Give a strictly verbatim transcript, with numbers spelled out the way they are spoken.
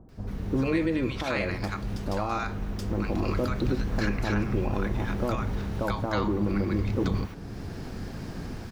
ไม่ไม่ได้มีไข้นะครับแต่ว่ามันผมมันก็รู้สึกคันๆหัวเลยครับก็เกาๆดูมันมันมีตุ่ม